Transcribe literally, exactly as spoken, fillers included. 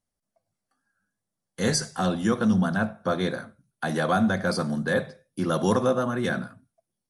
És al lloc anomenat Peguera, a llevant de Casa Mundet i la Borda de Mariana.